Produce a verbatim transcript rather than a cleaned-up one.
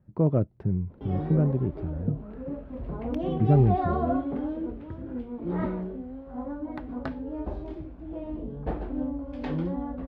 것 같은 그런 순간들이 있잖아요. 이 장면처럼.